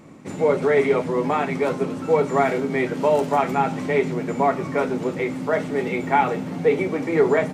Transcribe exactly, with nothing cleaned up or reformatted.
Sports Radio for reminding us of the sports writer who made the bold prognostication when DeMarcus Cousins was a freshman in college that he would be arrested.